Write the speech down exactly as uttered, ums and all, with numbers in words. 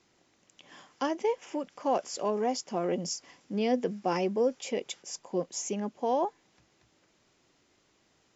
are there food courts or restaurants near the Bible Church Singapore